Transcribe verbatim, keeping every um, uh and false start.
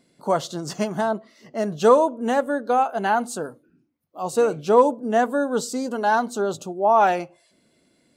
questions, amen? And Job never got an answer. I'll say that Job never received an answer as to why